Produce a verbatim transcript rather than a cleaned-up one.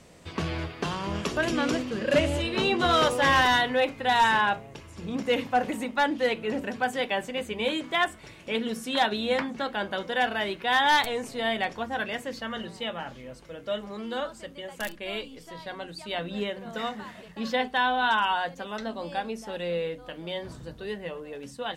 Recibimos a nuestra participante de nuestro espacio de canciones inéditas. Es Lucía Viento, cantautora radicada en Ciudad de la Costa. En realidad se llama Lucía Barrios, pero todo el mundo se piensa que se llama Lucía Viento. Y ya estaba charlando con Cami sobre también sus estudios de audiovisual.